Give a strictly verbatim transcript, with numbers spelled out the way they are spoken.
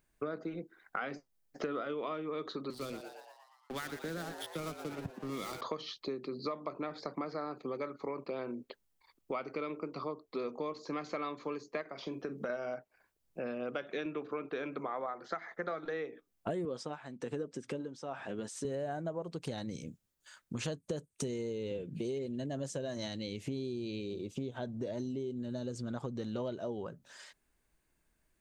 دلوقتي عايز تبقى يو اي يو اكس ديزاين، وبعد كده هتشتغل في هتخش تظبط نفسك مثلا في مجال الفرونت اند، وبعد كده ممكن تاخد كورس مثلا فول ستاك عشان تبقى باك اند وفرونت اند مع بعض. صح كده ولا ايه؟ ايوه صح، انت كده بتتكلم صح. بس انا برضك يعني مشتت بايه، ان انا مثلا يعني في في حد قال لي ان انا لازم اخد اللغة الاول.